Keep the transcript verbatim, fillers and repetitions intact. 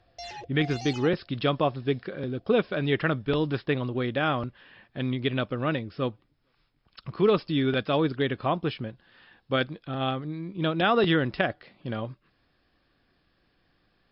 You make this big risk, you jump off the big uh, the cliff, and you're trying to build this thing on the way down, and you're getting up and running. So kudos to you. That's always a great accomplishment. But, um, you know, now that you're in tech, you know,